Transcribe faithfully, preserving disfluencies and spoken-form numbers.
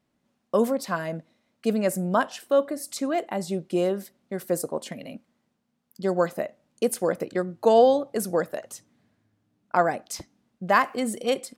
Over time, giving as much focus to it as you give your physical training. You're worth it. It's worth it. Your goal is worth it. All right. That is it